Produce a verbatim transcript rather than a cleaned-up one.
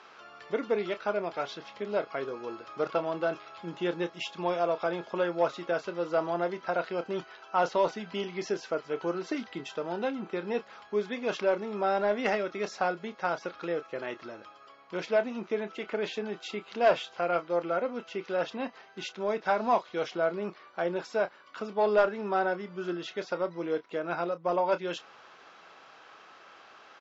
Bir-biriga qarama-qarshi fikrlar paydo bo'ldi. Bir tomondan internet ijtimoiy aloqaning qulay vositasi va zamonaviy taraqqiyotning asosiy belgisi sifatida ko'rilsa, ikkinchi tomondan internet o'zbek yoshlarining ma'naviy hayotiga salbiy ta'sir qilayotgani aytiladi. Yoshlarning internetga kirishini cheklash tarafdorlari bu cheklashni ijtimoiy tarmoq yoshlarning, ayniqsa qiz bolalarning ma'naviy buzilishiga sabab bo'layotgani hali balog'at yosh